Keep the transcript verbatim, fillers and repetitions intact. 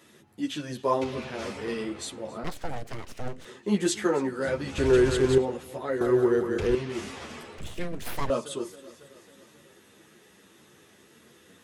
Each of these bombs would have a small aspect attached to them, and you just turn on your gravity generators when you want to fire wherever you're aiming. Huge setups with